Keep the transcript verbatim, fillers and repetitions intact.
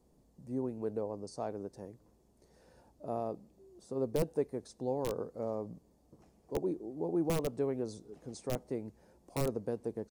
viewing window on the side of the tank. Uh, so the Benthic Explorer, um, what we what we wound up doing is constructing part of the Benthic